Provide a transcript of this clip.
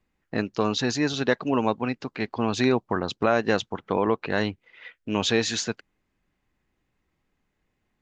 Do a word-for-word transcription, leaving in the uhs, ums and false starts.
Entonces, sí, eso sería como lo más bonito que he conocido por las playas, por todo lo que hay. No sé si usted